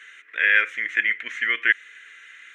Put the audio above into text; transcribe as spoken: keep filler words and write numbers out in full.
É, assim, seria impossível ter